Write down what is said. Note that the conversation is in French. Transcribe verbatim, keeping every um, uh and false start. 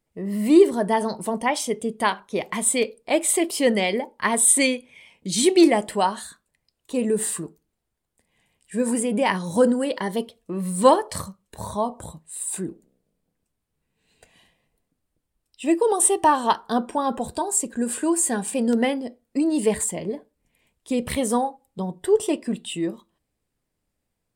vivre davantage cet état qui est assez exceptionnel, assez jubilatoire, qu'est le flow. Je veux vous aider à renouer avec votre propre flow. Je vais commencer par un point important, c'est que le flow, c'est un phénomène universel qui est présent dans toutes les cultures,